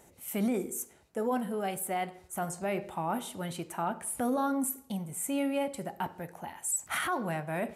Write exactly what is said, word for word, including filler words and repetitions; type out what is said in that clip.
Felice, the one who I said sounds very posh when she talks, belongs in the Syria to the upper class. However,